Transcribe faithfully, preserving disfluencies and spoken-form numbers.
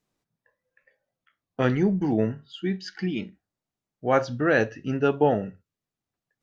A new broom sweeps clean what's bred in the bone.